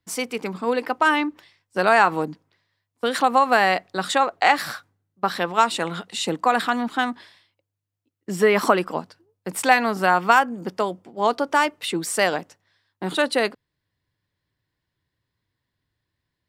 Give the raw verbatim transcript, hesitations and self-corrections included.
עשיתי, תמחאו לי כפיים, זה לא יעבוד. צריך לבוא ולחשוב איך בחברה של, של כל אחד מכם זה יכול לקרות. אצלנו זה עבד בתור פרוטוטייפ שהוא סרט. אני חושבת ש...